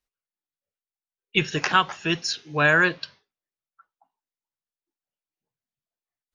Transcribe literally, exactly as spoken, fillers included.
If the cap fits, wear it.